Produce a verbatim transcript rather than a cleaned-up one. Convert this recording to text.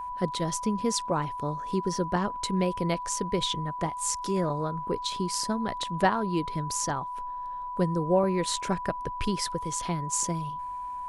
Adjusting his rifle, he was about to make an exhibition of that skill on which he so much valued himself, when the warrior struck up the piece with his hand, saying,